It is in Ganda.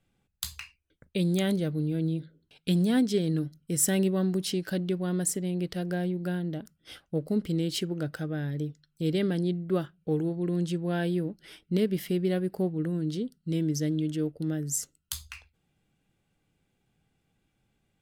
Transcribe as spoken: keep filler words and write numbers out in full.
Ennyanja Bunyonyi. Ennyanja eno esangibwa mu bukiikaddyo bw'amaserengeta ga Uganda okumpi n'ekibuga Kabaale era emanyiddwa olw'obulungi bwayo n'ebifo ebirabika obulungi n'emizannyo gy'oku mazzi.